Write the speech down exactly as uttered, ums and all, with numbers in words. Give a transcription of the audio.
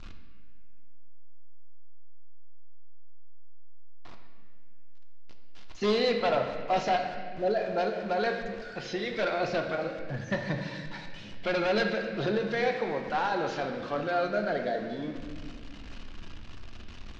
Sí, pero, o sea, no le, no, le- no le- sí, pero, o sea, pero, pero no le, pe- no le pega como tal, o sea, a lo mejor le da una nalgadita.